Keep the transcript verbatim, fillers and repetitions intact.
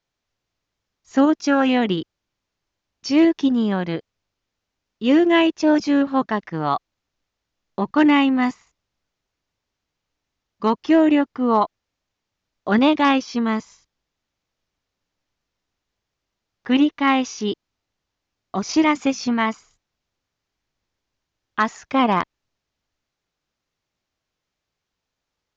早朝より、重機による有害鳥獣捕獲を行います。ご協力をお願いします。繰り返しお知らせします。明日から